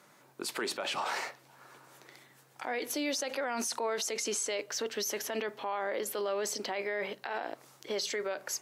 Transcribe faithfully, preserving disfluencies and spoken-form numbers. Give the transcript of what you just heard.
it was pretty special. All right, so your second round score of sixty-six, which was six under par, is the lowest in Tiger uh, history books.